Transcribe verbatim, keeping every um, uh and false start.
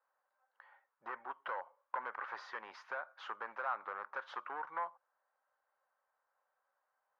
Debuttò come professionista subentrando nel terzo turno